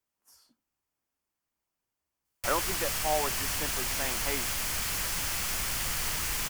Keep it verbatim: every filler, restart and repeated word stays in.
I don't think that Paul was just simply saying, hey,